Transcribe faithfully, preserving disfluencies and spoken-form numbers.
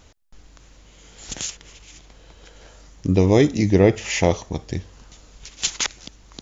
давай играть в шахматы